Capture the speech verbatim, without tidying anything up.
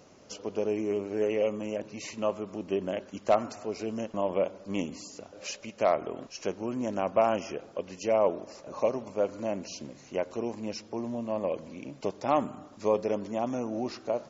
Gospodarujemy jakiś nowy budynek i tam tworzymy nowe miejsca. W szpitalu, szczególnie na bazie oddziałów chorób wewnętrznych, jak również pulmonologii, to tam wyodrębniamy łóżka